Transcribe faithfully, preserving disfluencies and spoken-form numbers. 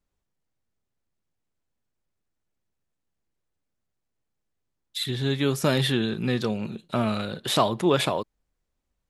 其实就算是那种呃少做少